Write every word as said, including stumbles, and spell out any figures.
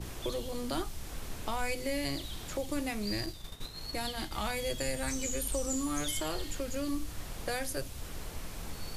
grubunda aile çok önemli. Yani ailede herhangi bir sorun varsa çocuğun derse